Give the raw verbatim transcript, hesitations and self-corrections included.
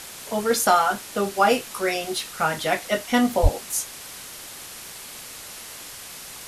oversaw the White Grange project at Penfolds.